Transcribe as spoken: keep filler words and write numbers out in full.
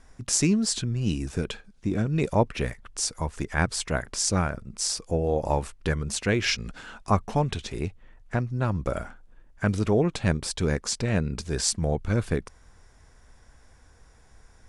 It seems to me that the only objects of the abstract science or of demonstration are quantity and number, and that all attempts to extend this more perfect